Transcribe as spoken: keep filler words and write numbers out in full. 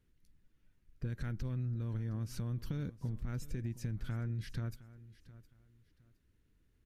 Der Kanton Lorient Centre umfasste die zentralen Stadt